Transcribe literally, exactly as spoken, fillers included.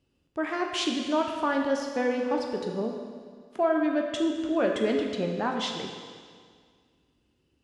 Perhaps she did not find us very hospitable, for we were too poor to entertain lavishly.